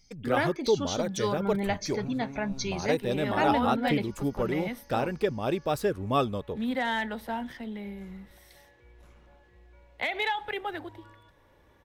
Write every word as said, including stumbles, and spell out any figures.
ગ્રાહક તો મારા ચહેરા પર થૂક્યો. મારે તેને મારા હાથથી લૂછવું પડ્યું કારણ કે મારી પાસે રૂમાલ નહોતો. Mira, Los Ángeles. Eh, mira, un primo de Guti.